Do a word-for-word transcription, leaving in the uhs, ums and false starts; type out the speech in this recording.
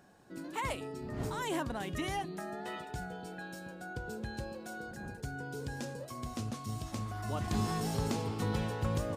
Hey, I have an idea! What?